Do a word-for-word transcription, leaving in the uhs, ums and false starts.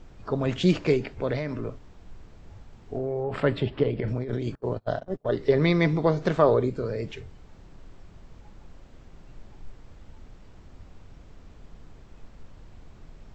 como el cheesecake, por ejemplo. Uf, el cheesecake es muy rico, o sea, cual- es mi mismo postre favorito, de hecho.